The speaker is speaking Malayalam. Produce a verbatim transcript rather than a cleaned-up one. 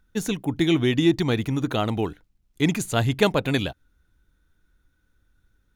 സ്സിൽ കുട്ടികൾ വെടിയേറ്റ് മരിക്കുന്നത് കാണുമ്പോൾ എനിക്ക് സഹിക്കാൻ പറ്റണില്ല.